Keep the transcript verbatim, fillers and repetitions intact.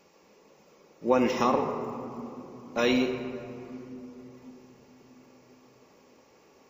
وانحر أي